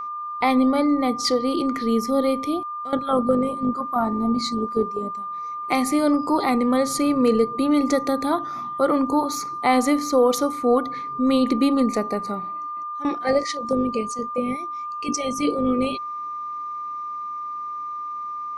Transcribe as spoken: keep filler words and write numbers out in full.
Animal naturally increase हो रहे थे और लोगों ने उनको पालना भी शुरू कर दिया था। ऐसे उनको एनिमल से मिल्क भी मिल जाता था और उनको as a source of food meet भी मिल जाता था। हम अलग शब्दों में कह सकते हैं कि जैसे उन्होंने